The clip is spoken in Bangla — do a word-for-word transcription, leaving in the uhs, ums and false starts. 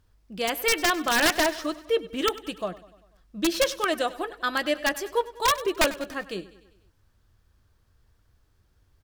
গ্যাসের দাম বাড়াটা সত্যি বিরক্তিকর, বিশেষ করে যখন আমাদের কাছে খুব কম বিকল্প থাকে।